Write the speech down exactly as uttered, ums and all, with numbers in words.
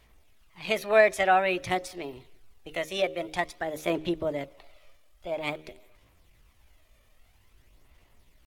his words had already touched me because he had been touched by the same people that, that had